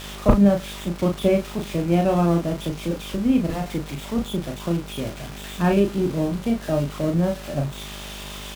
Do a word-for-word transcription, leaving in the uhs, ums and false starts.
Kod nas u početku se vjerovalo da će svi vratiti kući za koji tjedan, ali i ovdje kao i kod nas